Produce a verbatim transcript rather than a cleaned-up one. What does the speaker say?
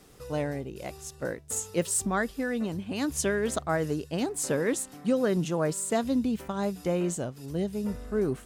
clarity experts. If smart hearing enhancers are the answers, you'll enjoy seventy-five days of living proof